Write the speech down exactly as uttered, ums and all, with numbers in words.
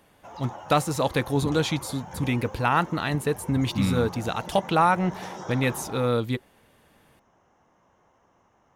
Und das ist auch der große Unterschied zu, zu den geplanten Einsätzen, nämlich diese, mhm. diese Ad-Hoc-Lagen. Wenn jetzt äh, wir